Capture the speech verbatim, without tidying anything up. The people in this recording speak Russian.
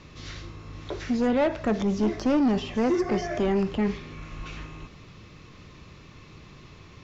Зарядка для детей на шведской стенке.